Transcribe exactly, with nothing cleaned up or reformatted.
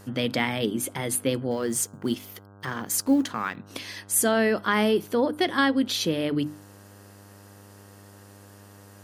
their days as there was with uh, school time. So I thought that I would share with